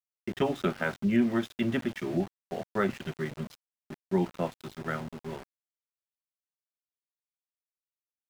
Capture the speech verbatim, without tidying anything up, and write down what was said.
It also has numerous individual cooperation agreements with broadcasters around the world.